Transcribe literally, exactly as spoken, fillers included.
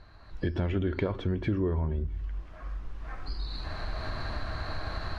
est un jeu de cartes multijoueur en ligne.